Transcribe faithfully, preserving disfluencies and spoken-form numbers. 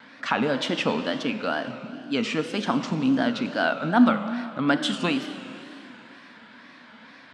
卡列尔切丘的这个也是非常出名的这个 number。那么之所以